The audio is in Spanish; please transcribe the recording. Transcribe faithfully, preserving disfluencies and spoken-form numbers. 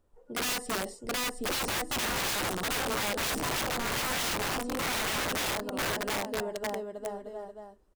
Gracias, gracias, gracias, de verdad, de verdad, de verdad.